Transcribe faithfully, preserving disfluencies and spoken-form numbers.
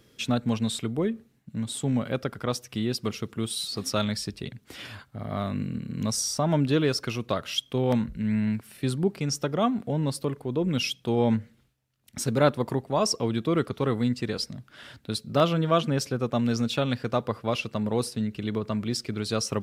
Начинать можно с любой суммы. Это как раз-таки есть большой плюс социальных сетей. На самом деле я скажу так, что Facebook и Instagram, он настолько удобный, что собирает вокруг вас аудиторию, которой вы интересны. То есть даже неважно, если это там на изначальных этапах ваши там родственники, либо там близкие друзья с работы,